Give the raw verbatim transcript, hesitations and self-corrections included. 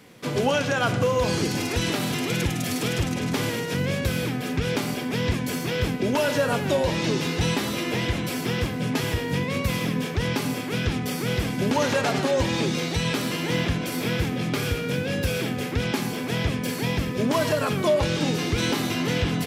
O anjo era torto. O anjo era torto. O anjo era torto. O anjo era torto.